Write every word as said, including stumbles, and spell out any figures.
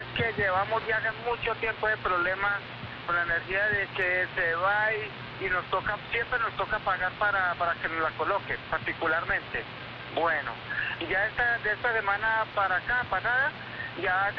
Que llevamos ya hace mucho tiempo de problemas con la energía de que se va y, y nos toca, siempre nos toca pagar para, para que nos la coloquen, particularmente. Bueno, y ya esta, de esta semana para acá, pasada, ya